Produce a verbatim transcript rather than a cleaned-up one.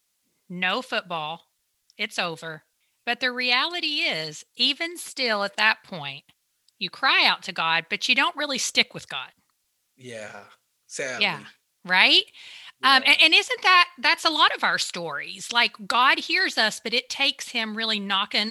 No football. It's over. But the reality is, even still at that point, you cry out to God, but you don't really stick with God. Yeah, sadly. Yeah, right? Yeah. Um, and, and isn't that, that's a lot of our stories. Like God hears us, but it takes him really knocking